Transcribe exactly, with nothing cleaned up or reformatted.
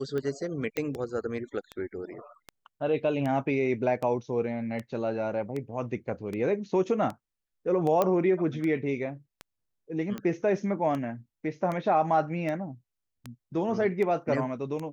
उस वजह से मीटिंग बहुत ज्यादा मेरी फ्लक्चुएट हो रही है। अरे कल यहाँ पे ये ब्लैकआउट्स हो रहे हैं, नेट चला जा रहा है भाई, बहुत दिक्कत हो रही है। देख सोचो ना, चलो वॉर हो रही है कुछ भी है ठीक है, लेकिन हम्म। पिसता इसमें कौन है? पिसता हमेशा आम आदमी है ना। दोनों हम्म। साइड की बात कर नहीं, रहा हूँ मैं तो, दोनों